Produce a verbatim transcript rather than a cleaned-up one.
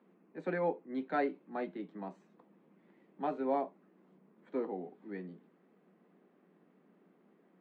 でそれをにかい巻いていきます。まずは太い方を上に。